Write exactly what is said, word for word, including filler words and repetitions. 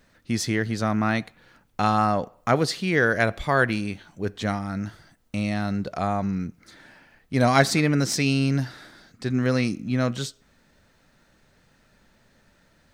He's here. He's on mic. Uh, I was here at a party with John, and, um, you know, I've seen him in the scene. Didn't really, you know, just